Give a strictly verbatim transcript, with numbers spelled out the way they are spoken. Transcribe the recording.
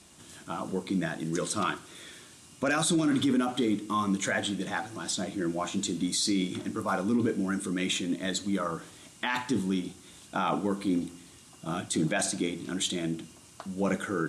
uh, working that in real time. But I also wanted to give an update on the tragedy that happened last night here in Washington, D C, and provide a little bit more information as we are actively uh, working uh, to investigate and understand what occurred.